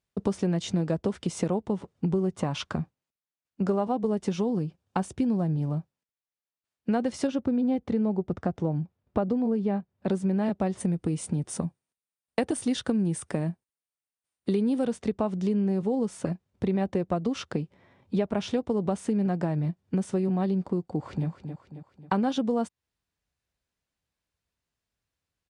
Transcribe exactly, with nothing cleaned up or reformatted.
После ночной готовки сиропов было тяжко. Голова была тяжелой, а спину ломила. Надо все же поменять треногу под котлом, подумала я, разминая пальцами поясницу. Это слишком низкое. Лениво растрепав длинные волосы, примятые подушкой, я прошлепала босыми ногами на свою маленькую кухню. Она же была